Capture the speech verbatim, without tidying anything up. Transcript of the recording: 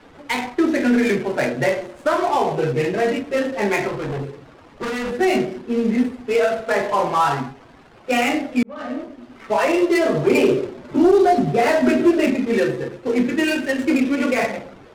active secondary lymphocytes, that some of the dendritic cells and macrophages present in this Peyer's patch or margin can even find their way through the gap between the epithelial cells. So epithelial cells के बीच में जो gap है